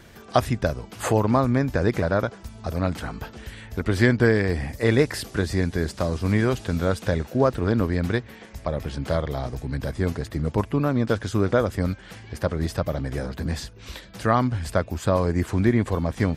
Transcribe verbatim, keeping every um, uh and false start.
ha citado formalmente a declarar a Donald Trump. El presidente, el expresidente de Estados Unidos tendrá hasta el cuatro de noviembre para presentar la documentación que estime oportuna, mientras que su declaración está prevista para mediados de mes. Trump está acusado de difundir información